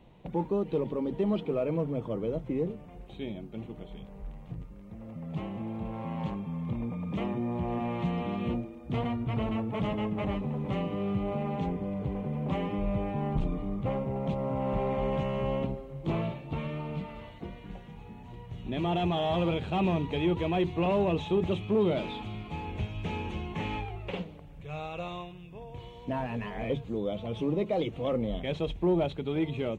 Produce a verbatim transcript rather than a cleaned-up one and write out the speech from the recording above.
Un poco te lo prometemos que lo haremos mejor, ¿verdad, Fidel? Sí, em penso que sí. Anem ara amb l'Albert Hammond, que diu que mai plou al sud d'Esplugues. Nada, nada, Esplugues, al sur de Califòrnia. Què és Esplugues, que t'ho dic jo?